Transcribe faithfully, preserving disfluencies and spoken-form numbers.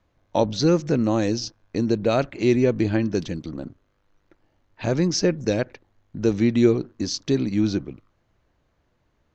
Observe the noise in the dark area behind the gentleman. Having said that, the video is still usable.